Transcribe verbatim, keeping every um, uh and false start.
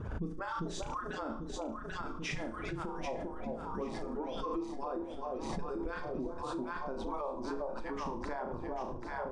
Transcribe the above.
With Malcolm Gordon, Gordon, charity for all was the role of his life. And the back was back as well. It's a example.